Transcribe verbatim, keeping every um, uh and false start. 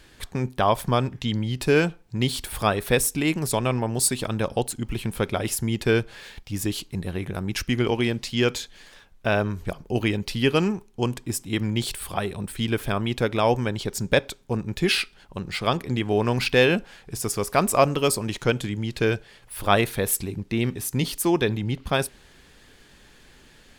darf man die Miete nicht frei festlegen, sondern man muss sich an der ortsüblichen Vergleichsmiete, die sich in der Regel am Mietspiegel orientiert, ähm, ja, orientieren und ist eben nicht frei. Und viele Vermieter glauben, wenn ich jetzt ein Bett und einen Tisch und einen Schrank in die Wohnung stelle, ist das was ganz anderes und ich könnte die Miete frei festlegen. Dem ist nicht so, denn die Mietpreis